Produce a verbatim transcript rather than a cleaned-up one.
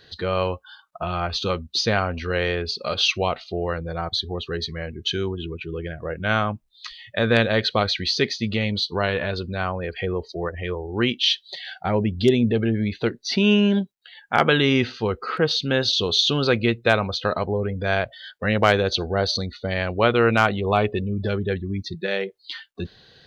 Go. Uh, I still have San Andreas, uh, SWAT four, and then obviously Horse Racing Manager two, which is what you're looking at right now. And then Xbox three sixty games, right as of now, only have Halo four and Halo Reach. I will be getting W W E thirteen, I believe, for Christmas. So as soon as I get that, I'm going to start uploading that. For anybody that's a wrestling fan, whether or not you like the new W W E today, the